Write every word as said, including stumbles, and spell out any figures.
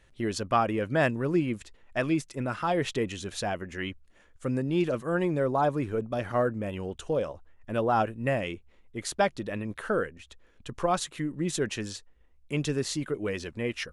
Here's a body of men relieved, at least in the higher stages of savagery, from the need of earning their livelihood by hard manual toil, and allowed, nay, expected and encouraged, to prosecute researches into the secret ways of nature.